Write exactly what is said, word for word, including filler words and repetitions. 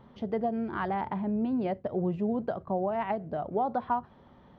مشددا على أهمية وجود قواعد واضحة